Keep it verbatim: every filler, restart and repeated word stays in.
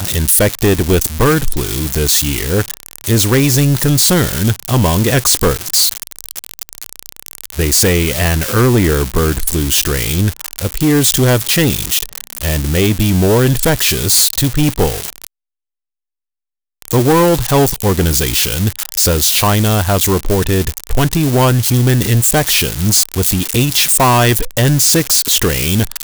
infected with bird flu this year is raising concern among experts. They say an earlier bird flu strain appears to have changed and may be more infectious to people. The World Health Organization says China has reported twenty-one human infections with the H five N six strain